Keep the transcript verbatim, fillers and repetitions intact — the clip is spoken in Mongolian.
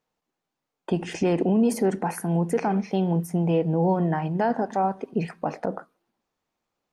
Тэгэхээр үүний суурь болсон үзэл онодлын үндсэн дээр нөгөө нь ноёндоо тодроод ирэх болдог.